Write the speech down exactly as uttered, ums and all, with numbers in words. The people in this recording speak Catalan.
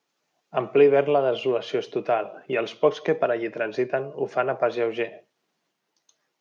En ple hivern la desolació és total, i els pocs que per allí transiten ho fan a pas lleuger.